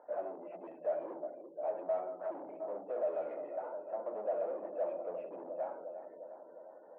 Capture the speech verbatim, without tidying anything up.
라는 이십일 장 마지막 큰 두 번째 단락입니다. 첫 번째 단락은 일 장 백십일 장